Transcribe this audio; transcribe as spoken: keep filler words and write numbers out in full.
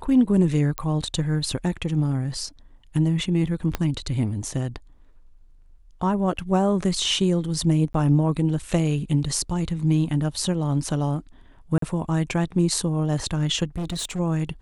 Queen Guinevere called to her Sir Ector de Maris, and there she made her complaint to him, and said, I wot well this shield was made by Morgan le Fay in despite of me and of Sir Launcelot, wherefore I dread me sore lest I should be destroyed,